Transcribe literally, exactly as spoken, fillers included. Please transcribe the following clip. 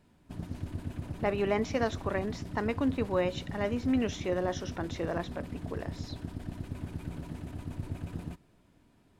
La violència dels corrents també contribueix a la disminució de la suspensió de les partícules.